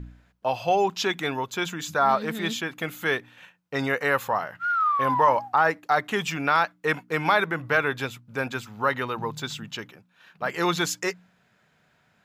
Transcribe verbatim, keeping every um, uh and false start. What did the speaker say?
a whole chicken rotisserie style, mm-hmm. if your shit can fit, in your air fryer. And bro, I, I kid you not, it it might have been better just than just regular rotisserie chicken. Like it was just it.